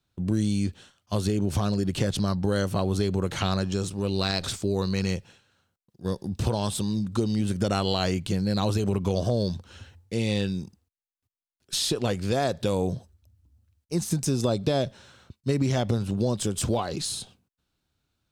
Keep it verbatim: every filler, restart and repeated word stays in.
breathe. I was able finally to catch my breath. I was able to kind of just relax for a minute, put on some good music that I like, and then I was able to go home. And shit like that, though, instances like that maybe happens once or twice.